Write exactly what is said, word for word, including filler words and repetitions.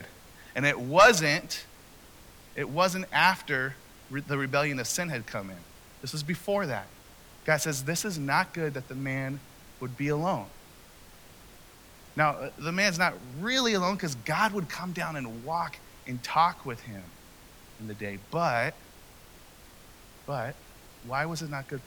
And it wasn't, it wasn't after re- the rebellion of sin had come in. This was before that. God says, this is not good that the man would be alone. Now, the man's not really alone because God would come down and walk and talk with him in the day. But, but, why was it not good